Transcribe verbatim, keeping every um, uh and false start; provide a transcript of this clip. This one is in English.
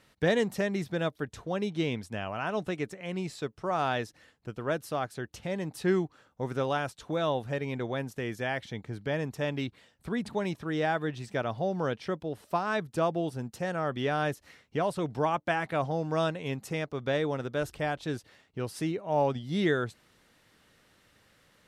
Benintendi's been up for twenty games now, and I don't think it's any surprise that the Red Sox are ten and two over their last twelve heading into Wednesday's action, because Benintendi, three twenty-three average, he's got a homer, a triple, five doubles, and ten R B Is. He also brought back a home run in Tampa Bay, one of the best catches you'll see all year.